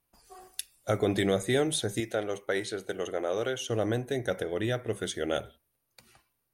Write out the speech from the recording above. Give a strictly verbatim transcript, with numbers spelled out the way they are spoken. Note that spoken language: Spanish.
A continuación se citan los países de los ganadores solamente en categoría profesional.